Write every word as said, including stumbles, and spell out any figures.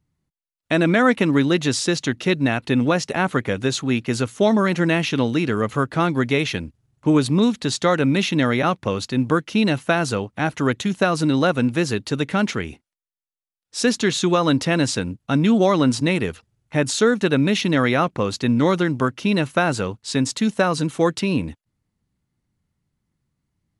An American religious sister kidnapped in West Africa this week is a former international leader of her congregation, who was moved to start a missionary outpost in Burkina Faso after a two thousand eleven visit to the country. Sister Sue Ellen Tennyson, a New Orleans native, had served at a missionary outpost in northern Burkina Faso since two thousand fourteen.